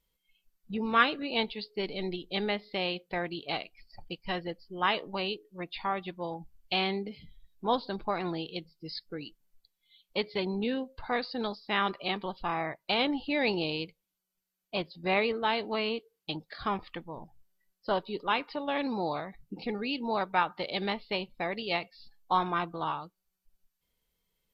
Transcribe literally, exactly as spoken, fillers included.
You might be interested in the M S A thirty X because it's lightweight, rechargeable, and most importantly, it's discreet. It's a new personal sound amplifier and hearing aid. It's very lightweight and comfortable. So if you'd like to learn more, you can read more about the M S A thirty X on my blog.